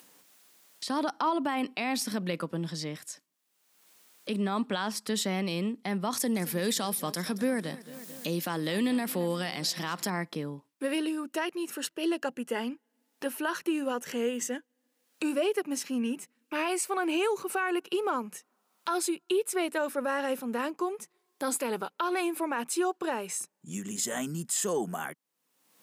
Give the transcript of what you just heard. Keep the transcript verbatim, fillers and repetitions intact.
Ze hadden allebei een ernstige blik op hun gezicht. Ik nam plaats tussen hen in en wachtte nerveus af wat er gebeurde. Eva leunde naar voren en schraapte haar keel. We willen uw tijd niet verspillen, kapitein. De vlag die u had gehesen. U weet het misschien niet, maar hij is van een heel gevaarlijk iemand. Als u iets weet over waar hij vandaan komt, dan stellen we alle informatie op prijs. Jullie zijn niet zomaar.